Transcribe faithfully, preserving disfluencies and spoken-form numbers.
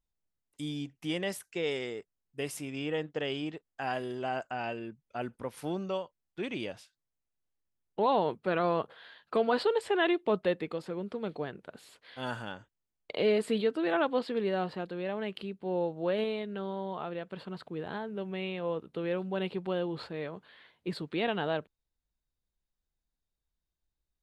y tienes que decidir entre ir al, a- al, al profundo, ¿tú irías? Oh, pero como es un escenario hipotético, según tú me cuentas, Ajá. eh, si yo tuviera la posibilidad, o sea, tuviera un equipo bueno, habría personas cuidándome, o tuviera un buen equipo de buceo y supiera nadar,